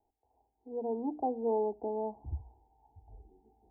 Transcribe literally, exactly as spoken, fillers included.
вероника золотова